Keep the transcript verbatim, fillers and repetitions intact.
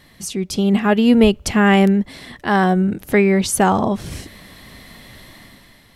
This routine, how do you make time um, for yourself?